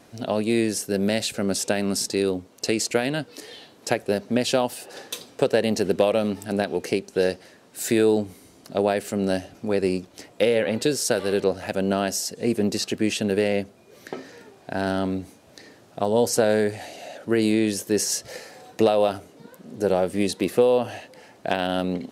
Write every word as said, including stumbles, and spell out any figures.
I'll use the mesh from a stainless steel tea strainer, take the mesh off, put that into the bottom, and that will keep the fuel away from the where the air enters, so that it'll have a nice even distribution of air. Um, I'll also reuse this blower that I've used before. Um,